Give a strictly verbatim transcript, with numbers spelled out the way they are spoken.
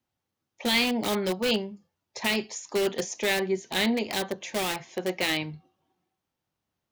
Playing on the wing, Tate scored Australia's only other try for the game.